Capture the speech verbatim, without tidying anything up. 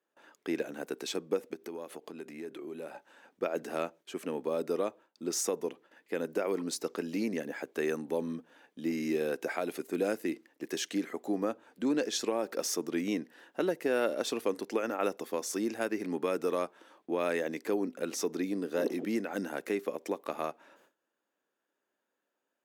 قيل أنها تتشبث بالتوافق الذي يدعو له. بعدها شفنا مبادرة للصدر، كانت دعوة المستقلين يعني حتى ينضم لتحالف الثلاثي لتشكيل حكومة دون إشراك الصدريين. هل لك أشرف أن تطلعنا على تفاصيل هذه المبادرة، ويعني كون الصدريين غائبين عنها كيف أطلقها؟